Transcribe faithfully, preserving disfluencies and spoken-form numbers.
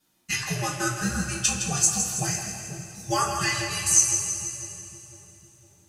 El comandante de dicho puesto fue Juan Davis.